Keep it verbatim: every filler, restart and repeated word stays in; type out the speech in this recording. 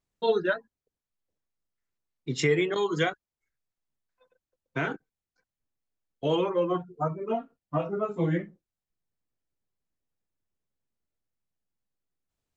Ne olacak? İçeriği ne olacak? Ha? Olur olur. Hazırla. Hazırla sorayım.